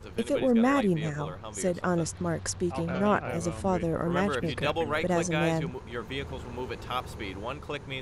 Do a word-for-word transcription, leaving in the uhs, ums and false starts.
If it were Maddie now, said Honest Mark, speaking not as a father or matchmaker, but as a man. Your vehicles will move at top speed. One click means